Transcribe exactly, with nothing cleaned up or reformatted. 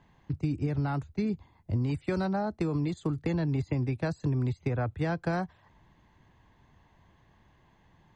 Ity herinandro ity ny fionana teo amin'ny solotena ny sendika sy ny ministera mpiaka